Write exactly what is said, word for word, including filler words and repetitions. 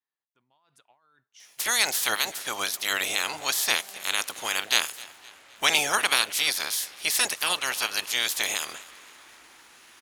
Tyrion's servant, who was dear to him, was sick and at the point of death. When he heard about Jesus, he sent elders of the Jews to him.